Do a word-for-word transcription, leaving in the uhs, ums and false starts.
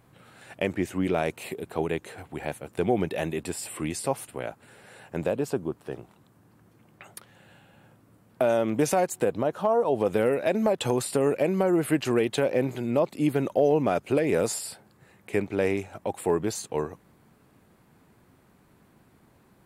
M P three-like codec we have at the moment, and it is free software, and that is a good thing. Um, besides that, my car over there, and my toaster, and my refrigerator, and not even all my players can play Ogg Vorbis or